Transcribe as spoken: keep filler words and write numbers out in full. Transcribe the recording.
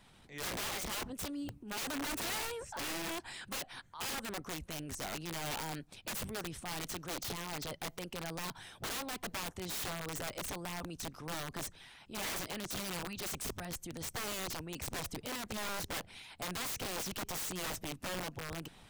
Yeah. That has happened to me more than one time. Uh, but all of them are great things, though. You know, um, it's really fun. It's a great challenge. I, I think it allow. What I like about this show is that it's allowed me to grow. Because, you know, as an entertainer, we just express through the stage and we express through interviews. But in this case, you get to see us be vulnerable and